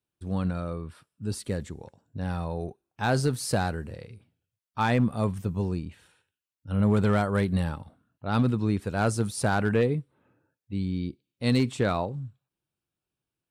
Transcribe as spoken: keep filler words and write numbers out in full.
one of the schedule. Now, as of Saturday, I'm of the belief, I don't know where they're at right now, but I'm of the belief that as of Saturday, the N H L